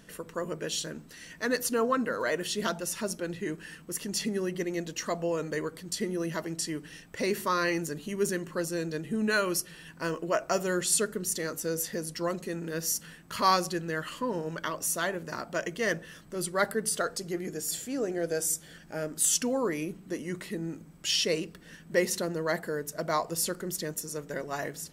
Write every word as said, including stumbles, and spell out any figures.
for prohibition. And it's no wonder, right? If she had this husband who was continually getting into trouble and they were continually having to pay fines and he was imprisoned and who knows um, what other circumstances his drunkenness caused in their home outside of that. But again, those records start to give you this feeling or this um, story that you can shape based on the records about the circumstances of their lives.